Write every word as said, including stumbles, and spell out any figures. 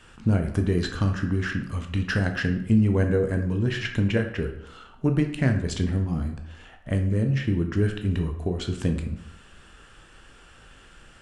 Night, the day's contribution of detraction, innuendo, and malicious conjecture would be canvassed in her mind, and then she would drift into a course of thinking.